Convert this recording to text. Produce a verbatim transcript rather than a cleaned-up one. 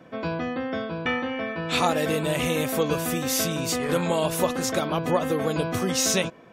Hotter than a handful of feces. The motherfuckers got my brother in the precinct.